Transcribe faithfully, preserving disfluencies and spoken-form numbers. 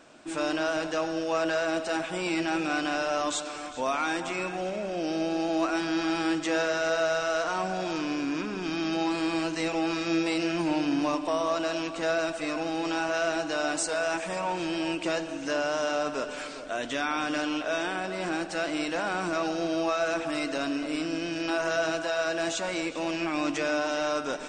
فنادوا ولا حين مناص وعجبوا أن جاءهم منذر منهم وقال الكافرون هذا ساحر كذاب أجعل الآلهة إلها واحدا إن هذا لشيء عجاب